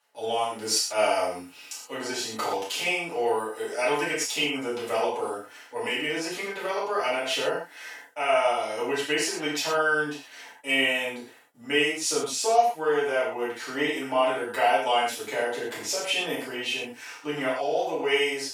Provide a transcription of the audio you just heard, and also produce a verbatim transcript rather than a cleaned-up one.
along this um, organization called King, or I don't think it's King the developer, or maybe it is a King the developer, I'm not sure, uh, which basically turned and made some software that would create and monitor guidelines for character conception and creation, looking at all the ways